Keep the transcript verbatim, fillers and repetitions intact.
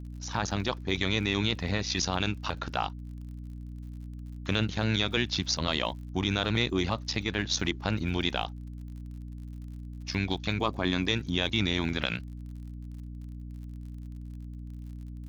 사상적 배경의 내용에 대해 시사하는 파크다. 그는 향약을 집성하여 우리 나름의 의학 체계를 수립한 인물이다. 중국행과 관련된 이야기 내용들은